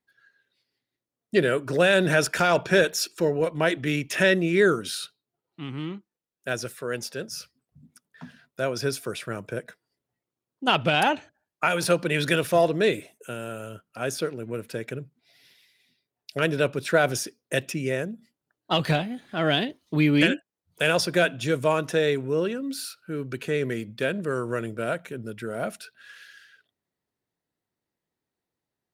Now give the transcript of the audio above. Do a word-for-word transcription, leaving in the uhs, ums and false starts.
you know, Glenn has Kyle Pitts for what might be ten years. Mm-hmm. As a, for instance, that was his first round pick. Not bad. I was hoping he was going to fall to me. Uh, I certainly would have taken him. I ended up with Travis Etienne. Okay. All right. Oui, oui. And, and also got Javonte Williams, who became a Denver running back in the draft.